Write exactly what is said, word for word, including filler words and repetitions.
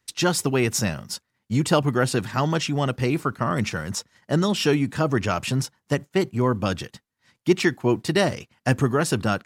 It's just the way it sounds. You tell Progressive how much you want to pay for car insurance, and they'll show you coverage options that fit your budget. Get your quote today at Progressive dot